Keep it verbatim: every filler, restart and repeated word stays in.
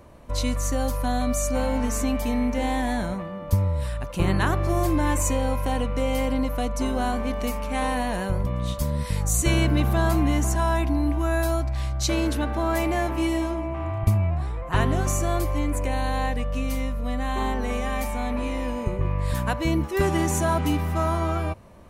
Itself, I'm slowly sinking down. I cannot pull myself out of bed, and if I do, I'll hit the couch. Save me from this hardened world, change my point of view. I know something's gotta give when I lay eyes on you. I've been through this all before.